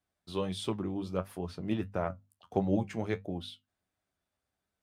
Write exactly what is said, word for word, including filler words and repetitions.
decisões sobre o uso da força militar como último recurso.